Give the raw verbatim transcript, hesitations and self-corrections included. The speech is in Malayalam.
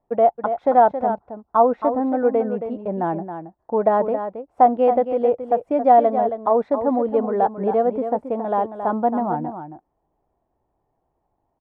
യുടെ അക്ഷരാർത്ഥം ഔഷധങ്ങളുടെ നിധി എന്നാണ്. കൂടാതെ സങ്കേതത്തിലെ സസ്യജാലങ്ങൾ ഔഷധമൂല്യമുള്ള നിരവധി സസ്യങ്ങളാൽ സമ്പന്നമാണ്.